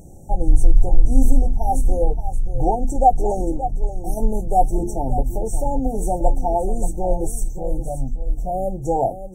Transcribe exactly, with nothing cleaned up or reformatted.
coming, so it can easily pass there, go into that lane, and make that U-turn. But for some reason, the car is going straight and can't do it.